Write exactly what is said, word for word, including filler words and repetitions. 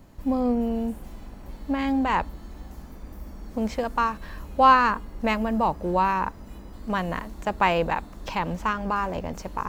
มึงแม่งแบบมึงเชื่อปะว่าแม็กมันบอกกูว่ามันอะจะไปแบบแคมป์สร้างบ้านอะไรกันใช่ปะ